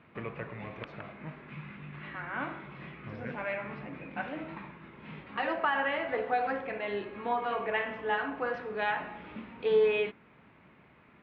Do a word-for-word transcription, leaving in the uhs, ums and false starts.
pelota como atrasada, ¿no? Ajá. Entonces, a ver, vamos a intentarle. Algo padre del juego es que en el modo Grand Slam puedes jugar eh,